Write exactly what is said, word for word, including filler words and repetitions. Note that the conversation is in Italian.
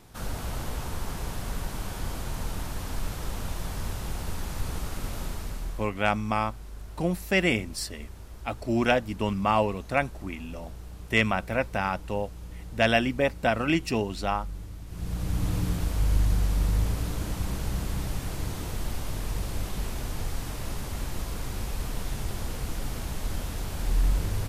Programma Conferenze a cura di Don Mauro Tranquillo. Tema trattato dalla libertà religiosa.